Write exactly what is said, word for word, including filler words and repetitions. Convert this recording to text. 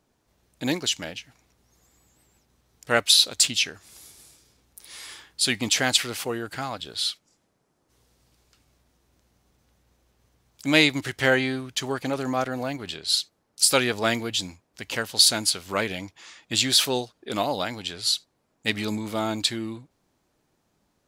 an English major, perhaps a teacher, so you can transfer to four-year colleges. It may even prepare you to work in other modern languages. Study of language and the careful sense of writing is useful in all languages. Maybe you'll move on to